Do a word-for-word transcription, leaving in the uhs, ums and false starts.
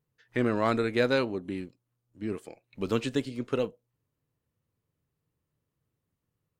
Him and Rondo together would be beautiful. But don't you think he can put up